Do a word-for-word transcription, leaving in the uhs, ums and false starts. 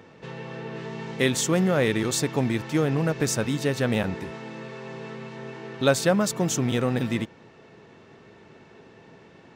El sueño aéreo se convirtió en una pesadilla llameante. Las llamas consumieron el dirigente.